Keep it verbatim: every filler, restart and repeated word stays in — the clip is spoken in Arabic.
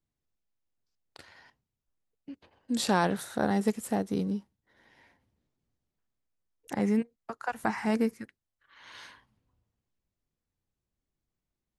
مش عارف، انا عايزاك تساعديني. عايزين نفكر في حاجة كده.